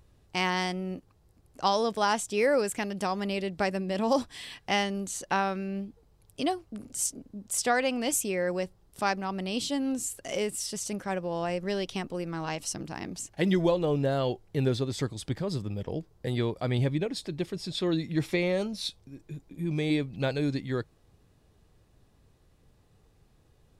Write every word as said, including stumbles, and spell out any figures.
And all of last year was kind of dominated by the middle. And, um, you know, s- starting this year with five nominations, it's just incredible. I really can't believe my life sometimes. And you're well known now in those other circles because of the middle. And you'll, I mean, have you noticed a difference in sort of your fans who may have not known that you're a